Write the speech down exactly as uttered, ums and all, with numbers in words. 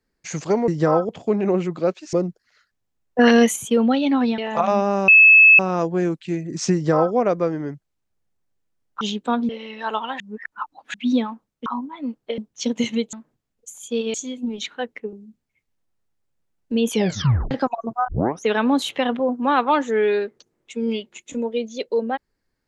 Je suis vraiment il y a un rond trop nul en géographie, Simone. Heu, c'est au Moyen-Orient. Hem, Ah! Ah ouais, OK. C'est il y a un roi là-bas, mais même. j'ai pas envie de alors là, je veux lui, hein. Oman, heu, dire des bêtises. C'est mais je crois que mais c'est comme endroit, c'est vraiment super beau. Moi, avant, je tu me tu tu m'aurais dit Oman